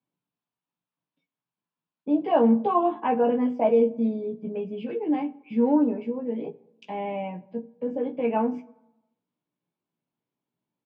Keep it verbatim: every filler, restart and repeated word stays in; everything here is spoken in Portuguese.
Então, tô agora nas férias de, de mês de junho, né? Junho, julho ali. É, tô pensando em pegar uns.